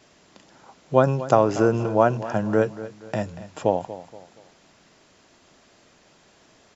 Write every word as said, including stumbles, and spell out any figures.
one thousand one hundred and four